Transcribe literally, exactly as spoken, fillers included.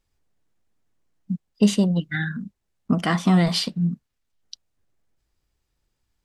谢谢你啊，很高兴认识你。